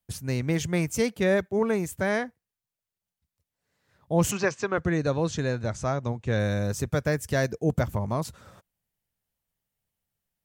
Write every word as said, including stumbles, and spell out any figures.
Mais je maintiens que pour l'instant, on sous-estime un peu les Devils chez l'adversaire. Donc, euh, c'est peut-être ce qui aide aux performances.